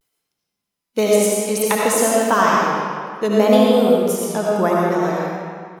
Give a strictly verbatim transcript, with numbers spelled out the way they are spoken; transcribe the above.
This is episode five, The Many Wounds of Gwen Miller.